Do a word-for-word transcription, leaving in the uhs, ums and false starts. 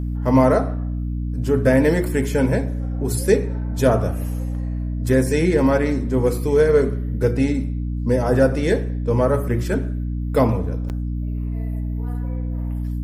हमारा जो dynamic friction है उससे ज्यादा है। जैसे ही हमारी जो वस्तु है वह गति में आ जाती है तो हमारा फ्रिक्शन कम हो जाता है।